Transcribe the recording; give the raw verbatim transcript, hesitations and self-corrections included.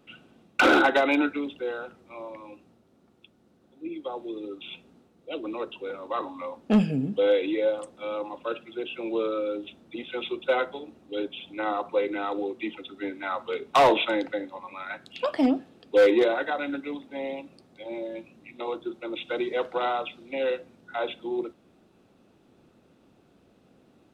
I got introduced there. Um, I believe I was, that was North twelve, I don't know. Mm-hmm. But, yeah, uh, my first position was defensive tackle, which now I play now, well, defensive end now, but all the same things on the line. Okay. But, yeah, I got introduced in, and, you know, it's just been a steady uprise from there, high school to